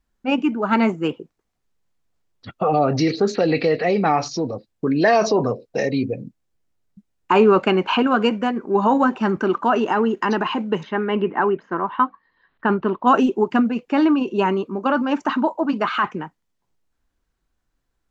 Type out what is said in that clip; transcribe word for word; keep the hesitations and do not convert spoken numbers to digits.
ماجد وهنا الزاهد. اه، دي القصة اللي كانت قايمة على الصدف، كلها صدف تقريبا. ايوه كانت حلوه جدا، وهو كان تلقائي قوي. انا بحب هشام ماجد قوي بصراحه. كان تلقائي وكان بيتكلم، يعني مجرد ما يفتح بقه بيضحكنا.